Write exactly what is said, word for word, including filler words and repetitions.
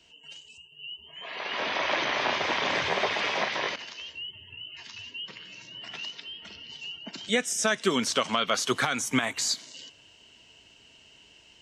Jetzt zeig du uns doch mal, was du kannst, Max.